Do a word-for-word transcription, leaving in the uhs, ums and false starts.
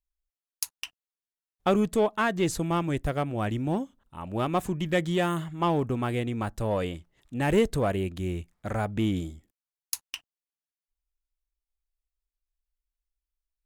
Arutwo a Jesũ mamwĩtaga mwarimũ, amwe amabundithagia maũndũ mageni matoĩ, na rĩtwa rĩngĩ Rabii.